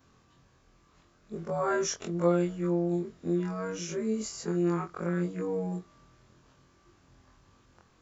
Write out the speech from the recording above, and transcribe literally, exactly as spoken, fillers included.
баюшки баю не ложися на краю